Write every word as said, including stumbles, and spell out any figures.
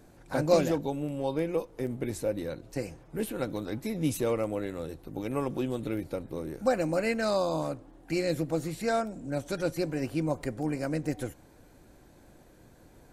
Castillo como un modelo empresarial. Sí. No es una cosa. ¿Qué dice ahora Moreno de esto? Porque no lo pudimos entrevistar todavía. Bueno, Moreno tiene su posición. Nosotros siempre dijimos que públicamente esto es